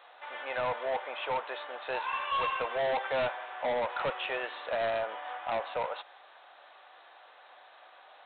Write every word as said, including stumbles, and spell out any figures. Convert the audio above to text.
you know, walking short distances with the walker or crutches, um, I'll sort of